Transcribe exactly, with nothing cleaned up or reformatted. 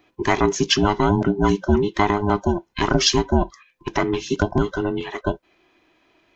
Garrantzitsua da Uruguaiko, Nikaraguako, Errusiako eta Mexikoko ekonomiarako.